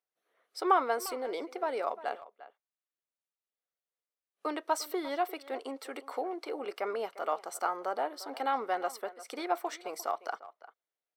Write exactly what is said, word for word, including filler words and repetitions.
som används synonymt till variabler. Under pass fyra fick du en introduktion till olika metadatastandarder som kan användas för att beskriva forskningsdata.